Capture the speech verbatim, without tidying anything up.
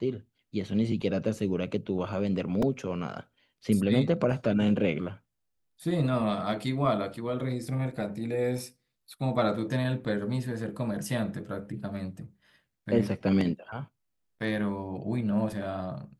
invertir. Y eso ni siquiera te asegura que tú vas a vender mucho o nada. Simplemente Sí, para estar en regla. sí, no, aquí igual, aquí igual el registro mercantil es, es como para tú tener el permiso de ser comerciante prácticamente. Pero, Exactamente. Ajá. pero, uy, no, o sea.